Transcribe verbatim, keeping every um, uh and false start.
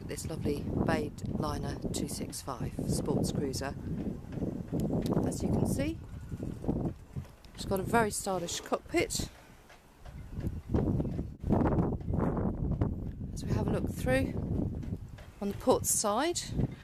This lovely Bade Liner two sixty-five sports cruiser. As you can see, it's got a very stylish cockpit. As we have a look through on the port side,